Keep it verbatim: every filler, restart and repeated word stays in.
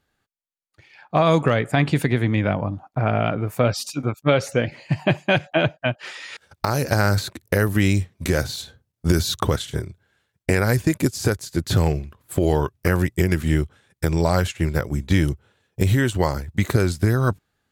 Oh, great. Thank you for giving me that one. Uh, the first, the first thing. I ask every guest this question, and I think it sets the tone for every interview and live stream that we do. And here's why, because there are